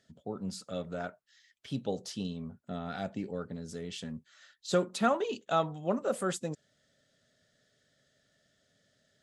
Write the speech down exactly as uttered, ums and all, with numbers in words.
importance of that people team uh, at the organization. So tell me, um, one of the first things